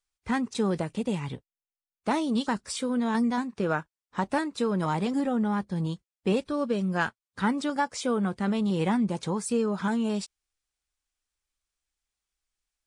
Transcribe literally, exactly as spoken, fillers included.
単調だけである。だいに楽章のアンダンテは、破単調のアレグロの後に、ベートーベンが感情楽章のために選んだ調整を反映し、